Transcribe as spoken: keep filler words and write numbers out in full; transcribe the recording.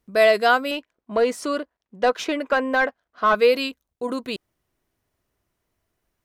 बेळगांवी, मैसूर, दक्षिण कन्नड, हावेरी, उडुपी